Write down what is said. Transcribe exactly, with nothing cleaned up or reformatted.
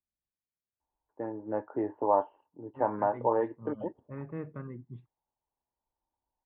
Denizine kıyısı var. Evet, ben Mükemmel. de Oraya gittim gitmiştim mi oraya. hiç? Evet, evet, ben de gitmiştim.